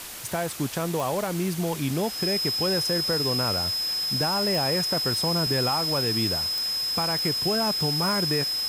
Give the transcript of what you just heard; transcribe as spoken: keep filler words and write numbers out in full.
está escuchando ahora mismo y no cree que puede ser perdonada, dale a esta persona del agua de vida, para que pueda tomar de